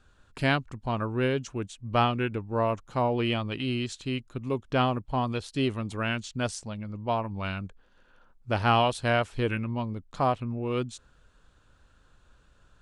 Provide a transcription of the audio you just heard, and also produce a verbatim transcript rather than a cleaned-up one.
Camped upon a ridge which bounded a broad coulee on the east, he could look down upon the Stevens ranch nestling in the bottomland, the house half hidden among the cottonwoods.